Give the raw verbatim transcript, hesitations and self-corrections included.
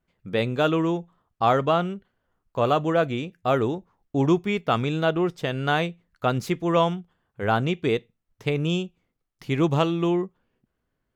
Bengaluru urban কলাবুৰাগী আৰু উডুপি তামিলনাডুৰ চেন্নাই কাঞ্চীপুৰম ৰাণীপেট থেনি থিৰুভাল্লুৰ